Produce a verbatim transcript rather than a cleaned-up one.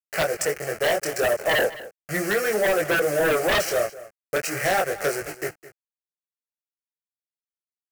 kind of taken advantage of. Oh, you really want to go to war with Russia, but you haven't because it, it